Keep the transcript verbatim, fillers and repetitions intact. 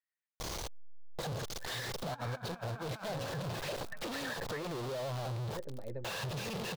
quý vị vô hả? Tầm bậy tầm bậy.